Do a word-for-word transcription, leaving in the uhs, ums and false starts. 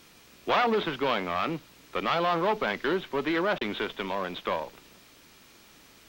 While this is going on, the nylon rope anchors for the arresting system are installed.